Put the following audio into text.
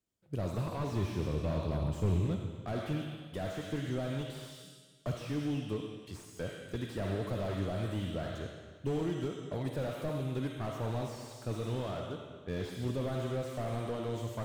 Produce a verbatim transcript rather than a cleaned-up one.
Biraz daha az yaşıyorlar o dalgalanma sorununu. Alpin gerçek bir güvenlik açığı buldu pistte. Dedi ki ya bu o kadar güvenli değil bence. Doğruydu ama bir taraftan bunun da bir performans kazanımı vardı. Ee, burada bence biraz Fernando Alonso